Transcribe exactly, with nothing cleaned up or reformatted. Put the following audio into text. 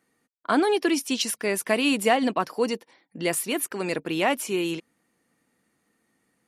Оно не туристическое, скорее идеально подходит для светского мероприятия или